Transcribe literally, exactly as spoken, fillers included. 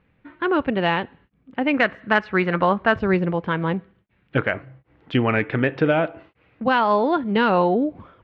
I'm open to that. I think that's that's reasonable. That's a reasonable timeline. Okay. Do you want to commit to that? Well, no,